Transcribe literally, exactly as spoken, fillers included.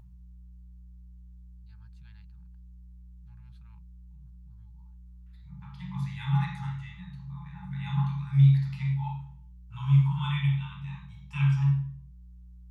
いや、間違いないと思う。俺もそれは思うわ。結構さ、山で感じるとか、俺なんか山とか海行くと結構飲み込まれるんだみたいな。行ったら帰って